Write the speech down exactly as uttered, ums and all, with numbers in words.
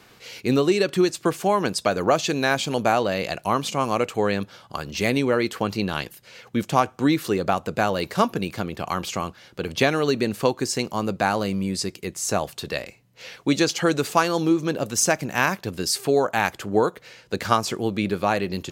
In the lead-up to its performance by the Russian National Ballet at Armstrong Auditorium on January twenty-ninth, we've talked briefly about the ballet company coming to Armstrong, but have generally been focusing on the ballet music itself today. We just heard the final movement of the second act of this four-act work. The concert will be divided into